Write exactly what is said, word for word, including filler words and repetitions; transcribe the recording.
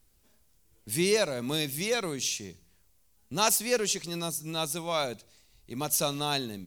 Вера, мы верующие. Нас, верующих, не называют эмоциональными.